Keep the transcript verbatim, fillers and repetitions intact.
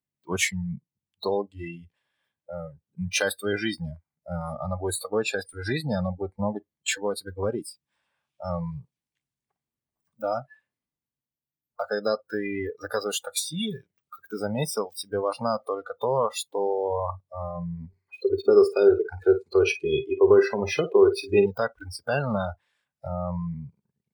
очень долгий э, часть твоей жизни. Э, она будет с тобой часть твоей жизни, она будет много чего о тебе говорить. Эм, да. А когда ты заказываешь такси, как ты заметил, тебе важно только то, что... Эм, чтобы тебя доставили до конкретной точки. И по большому счету тебе не так принципиально, эм,